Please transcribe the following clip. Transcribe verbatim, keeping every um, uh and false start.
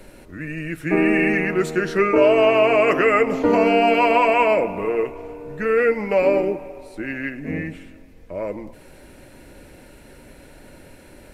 Wie vieles geschlagen habe, genau seh ich an.